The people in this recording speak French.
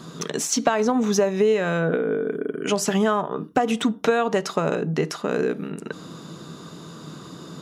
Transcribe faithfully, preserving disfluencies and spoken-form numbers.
si par exemple vous avez, euh, j'en sais rien, pas du tout peur d'être, d'être euh,